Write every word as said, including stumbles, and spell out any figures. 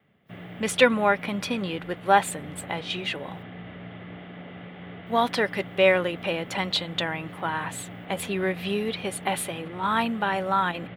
Mister Moore continued with lessons as usual. Walter could barely pay attention during class as he reviewed his essay line by line